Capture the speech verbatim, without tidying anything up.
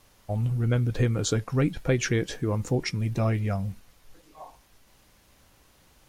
remembered him as a great patriot who unfortunately died young.